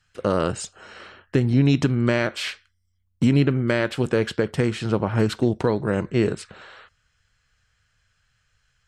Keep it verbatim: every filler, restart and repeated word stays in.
us, then you need to match, you need to match what the expectations of a high school program is.